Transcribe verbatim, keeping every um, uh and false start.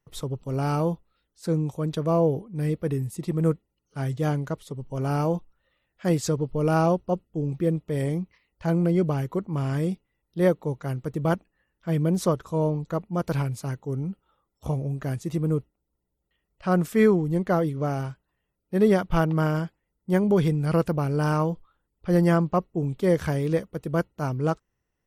สปป.ลาวซึ่งควรจะเว้าในประเด็นสิทธิมนุษย์หลายอย่างกับสปป.ลาวให้สปป.ลาวปรับปรุงเปลี่ยนแปลงทั้งนโยบายกฎหมายและก็การปฏิบัติให้มันสอดคล้องกับมาตรฐานสากลขององค์การสิทธิมนุษย์ท่านฟิลยังกล่าวอีกว่าในระยะผ่านมายังบ่เห็นรัฐบาลลาวพยายามปรับปรุงแก้ไขและปฏิบัติตามหลัก